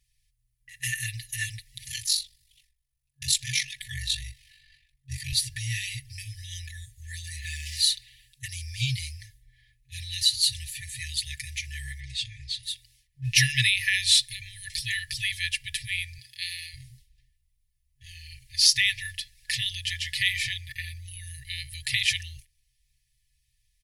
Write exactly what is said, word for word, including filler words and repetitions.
And, and that's especially crazy because the B A no longer really has any meaning unless it's in a few fields like engineering or the sciences. Germany has a more clear cleavage between uh, uh, a standard college education and more uh, vocational